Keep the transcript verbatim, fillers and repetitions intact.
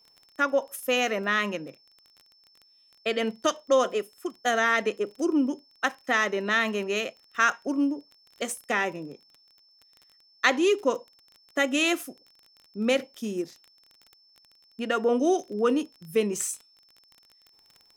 tago feere naange nde. Eɗen toɗɗoɗe fuɗɗaraade e ɓurndu ɓattaade naange nge haa ɓurndu ɓeskaage nge. Adii ko tageefu Mercure, ɗiɗaɓo ngu woni Venus.